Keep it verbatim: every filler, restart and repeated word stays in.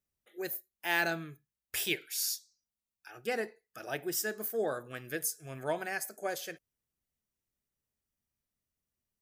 with Adam Pearce. I don't get it, but like we said before, when Vince, when Roman asked the question,